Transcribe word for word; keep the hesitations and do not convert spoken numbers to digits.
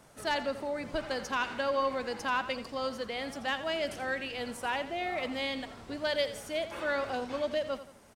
Side before we put the top dough over the top and close it in, so that way it's already inside there, and then we let it sit for a, a little bit before